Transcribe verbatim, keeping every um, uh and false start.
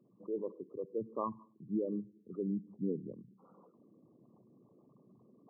Głowa Sokratesa, wiem, że nic nie wiem.